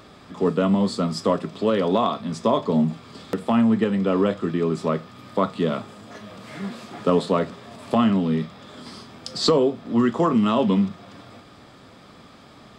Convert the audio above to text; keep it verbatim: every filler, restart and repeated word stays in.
record demos and start to play a lot in Stockholm. Finally getting that record deal is like, fuck yeah. That was like, finally. So we recorded an album